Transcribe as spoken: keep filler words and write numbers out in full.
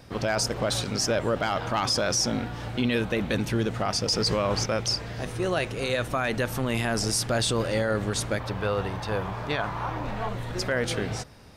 To ask the questions that were about process, and you knew that they'd been through the process as well. So that's. I feel like A F I definitely has a special air of respectability too. Yeah, it's very true.